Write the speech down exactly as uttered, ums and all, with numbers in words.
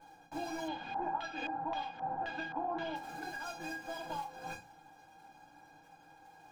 كونوا بهذه الكرة ستكونوا من هذه الضربة.